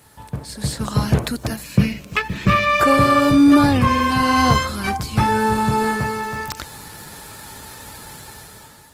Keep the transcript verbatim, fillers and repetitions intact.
Ce sera tout à fait comme à la radio.